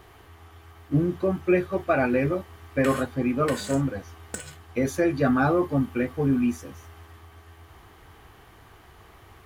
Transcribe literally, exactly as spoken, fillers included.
Un complejo paralelo, pero referido a los hombres, es el llamado complejo de Ulises.